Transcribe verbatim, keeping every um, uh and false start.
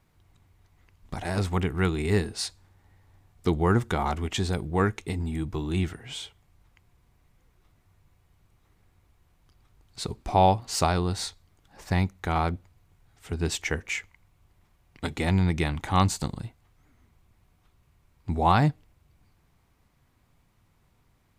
but as what it really is, the Word of God which is at work in you believers. So Paul, Silas, thank God for this church, again and again, constantly. Why?